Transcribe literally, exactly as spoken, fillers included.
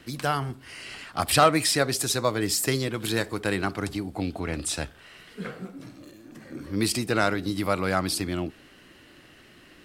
Vítám a přál bych si, abyste se bavili stejně dobře, jako tady naproti u konkurence. Myslíte Národní divadlo, já myslím jenom